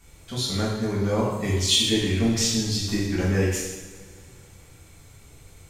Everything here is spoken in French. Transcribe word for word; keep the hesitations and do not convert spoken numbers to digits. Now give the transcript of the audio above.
se maintenait au nord et elle suivait les longues sinuosités de l'Amérique.